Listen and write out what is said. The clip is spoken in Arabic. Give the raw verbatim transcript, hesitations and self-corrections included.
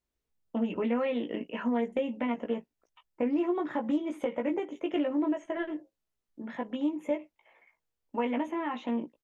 وي واللي هو ال هو إزاي اتبنى طب ي طب ليه هُم مخبيين السر؟ طب أنت تفتكر لو هُم مثلًا مخبيين سر والّا مثلًا عشان